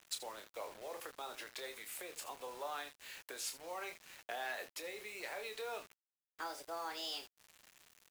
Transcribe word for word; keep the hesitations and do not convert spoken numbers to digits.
This morning I've got Waterford manager Davy Fitz on the line this morning. Uh, Davy, how you doing? How's it going, Ian?